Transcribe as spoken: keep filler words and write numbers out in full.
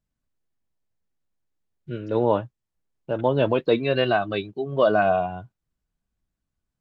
Ừ, đúng rồi. Là mỗi người mỗi tính cho nên là mình cũng gọi là